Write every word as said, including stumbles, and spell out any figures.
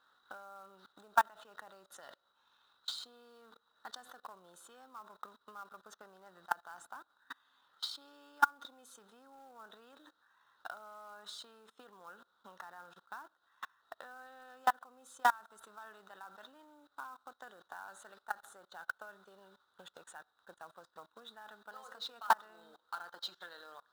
uh, din partea fiecarei țări. Și această comisie m-a, m-a propus pe mine de data asta și am trimis C V-ul, un reel uh, și filmul în care am jucat, uh, iar comisia festivalului de la Berlin a hotărât, a selectat zece actori din, nu știu exact câți au fost propuși, dar bănesc că fiecare... arată cifrele lor.